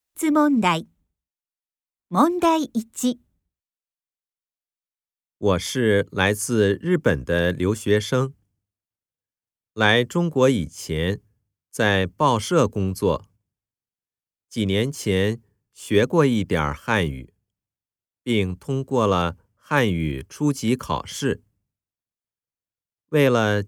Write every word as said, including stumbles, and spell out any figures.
問題。問題一。我是来自日本的留学生。来中国以前，在报社工作。几年前学过一点汉语，并通过了汉语初级考试。为了